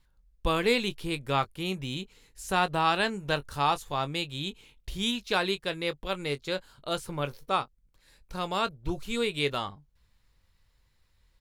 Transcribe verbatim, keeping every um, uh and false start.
पढ़े-लिखे गाह्कें दी सधारण दरखास्त फार्में गी ठीक चाल्ली कन्नै भरने च असमर्थता थमां दुखी होई गेदा आं।